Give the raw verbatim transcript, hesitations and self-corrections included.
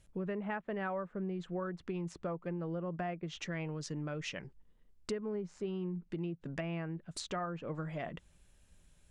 Within half an hour from these words being spoken, the little baggage train was in motion, dimly seen beneath the band of stars overhead.